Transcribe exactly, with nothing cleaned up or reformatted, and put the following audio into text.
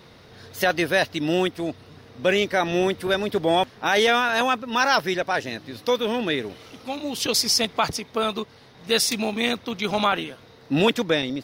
se adverte muito, brinca muito, é muito bom. Aí é uma, é uma maravilha para a gente, todo romeiro. E como o senhor se sente participando desse momento de romaria? Muito bem,